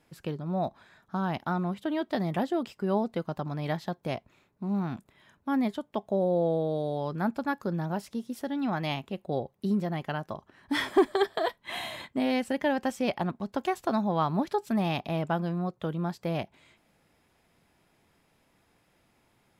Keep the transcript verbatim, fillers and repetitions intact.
ですけれども、はい、あの人によってはねラジオを聞くよっていう方もねいらっしゃって、うん、まあねちょっとこうなんとなく流し聞きするにはね結構いいんじゃないかなと。でそれから私あのポッドキャストの方はもう一つね、えー、番組持っておりまして、